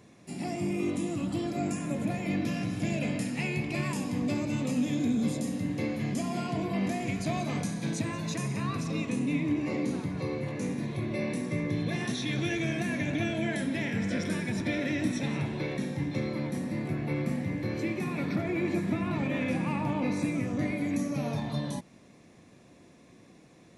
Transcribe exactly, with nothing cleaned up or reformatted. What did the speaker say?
Hey, little fiddle, I'm playing my fiddle, ain't got nothing to lose. Roll over Beethoven, tell Tchaikovsky the news. Well, she wiggled like a glowworm, danced just like a spinning top. She got a crazy party, all singing ring.